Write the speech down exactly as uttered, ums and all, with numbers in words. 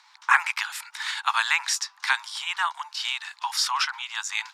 angegriffen. Aber längst kann jeder und jede auf Social Media sehen,